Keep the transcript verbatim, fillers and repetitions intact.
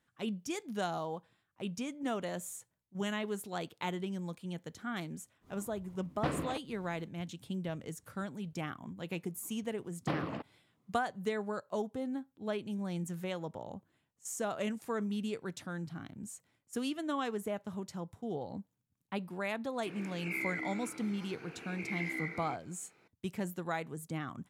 I did, though, I did notice when I was like editing and looking at the times, I was like, the Buzz Lightyear ride at Magic Kingdom is currently down. Like I could see that it was down, but there were open lightning lanes available. So, and for immediate return times. So even though I was at the hotel pool, I grabbed a lightning lane for an almost immediate return time for Buzz because the ride was down.